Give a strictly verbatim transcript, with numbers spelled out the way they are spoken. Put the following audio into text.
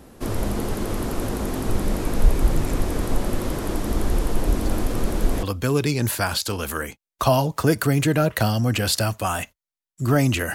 Ability and fast delivery. Call, click Grainger dot com or just stop by. Grainger,